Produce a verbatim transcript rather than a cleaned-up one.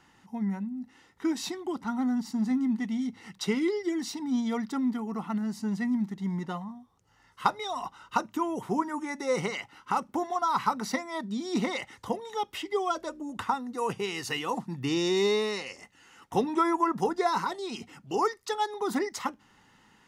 보면 그 신고 당하는 선생님들이 제일 열심히 열정적으로 하는 선생님들입니다. 하며 학교 훈육에 대해 학부모나 학생의 이해, 동의가 필요하다고 강조해서요. 네, 공교육을 보자 하니 멀쩡한 것을 찾